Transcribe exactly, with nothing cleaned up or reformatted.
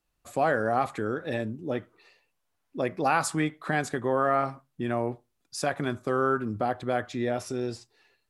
fire after. And like, like last week, Kranjska Gora, you know, second and third and back-to-back G S's.